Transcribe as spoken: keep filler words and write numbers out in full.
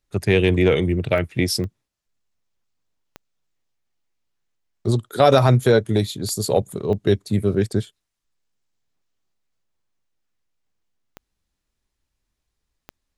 Kriterien, die da irgendwie mit reinfließen. Also gerade handwerklich ist das Ob Objektive wichtig.